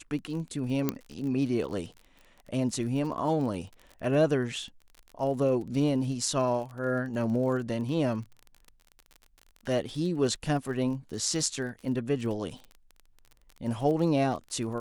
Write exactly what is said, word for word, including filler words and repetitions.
speaking to him immediately, and to him only. At others, although then he saw her no more than him, that he was comforting the sister individually, and holding out to her